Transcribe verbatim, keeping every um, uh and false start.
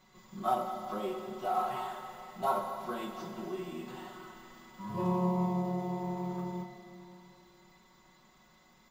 Not afraid to die, not afraid to bleed.